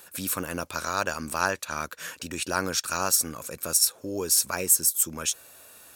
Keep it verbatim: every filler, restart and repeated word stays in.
wie von einer Parade am Wahltag, die durch lange Straßen auf etwas Hohes, Weißes zumarschiert.